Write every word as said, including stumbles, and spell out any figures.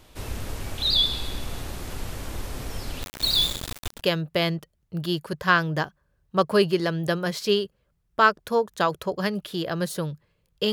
ꯀꯦꯝꯄꯦꯟꯒꯤ ꯈꯨꯠꯊꯥꯡꯗ ꯃꯈꯣꯏꯒꯤ ꯂꯝꯗꯝ ꯑꯁꯤ ꯄꯥꯛꯊꯣꯛ ꯆꯥꯎꯊꯣꯛꯍꯟꯈꯤ ꯑꯃꯁꯨꯡ ꯏꯪ